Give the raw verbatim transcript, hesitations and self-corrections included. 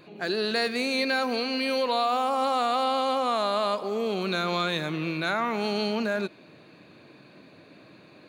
الذين هم يراءون ويمنعون